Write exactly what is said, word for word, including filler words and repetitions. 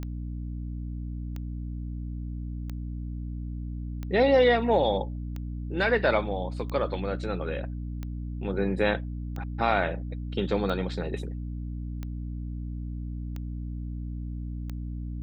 いやいやいや、もう、慣れたらもうそこから友達なので、もう全然、はい、緊張も何もしないですね。